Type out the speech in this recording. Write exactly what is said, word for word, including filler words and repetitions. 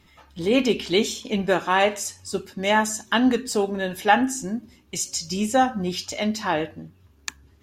Lediglich in bereits submers angezogenen Pflanzen ist dieser nicht enthalten.